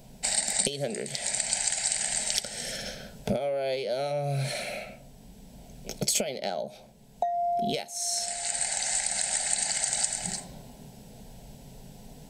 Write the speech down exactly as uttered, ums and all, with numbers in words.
eight hundred. Alright, uh... let's try an L. Yes.